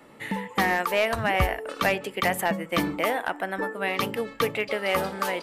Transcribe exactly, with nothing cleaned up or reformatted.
വേഗം വഴറ്റിക്കിട്ടാൻ സാധ്യതയുണ്ട്. അപ്പം നമുക്ക് വേണമെങ്കിൽ ഉപ്പിട്ടിട്ട് വേഗം ഒന്ന്